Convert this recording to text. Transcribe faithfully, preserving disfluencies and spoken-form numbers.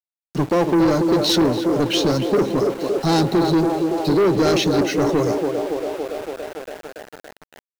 Рукаҟәа иаакыдсыло, рыԥсы анҭырхуа, аамҭазы ҭагылазаашьа зеиԥшрахои.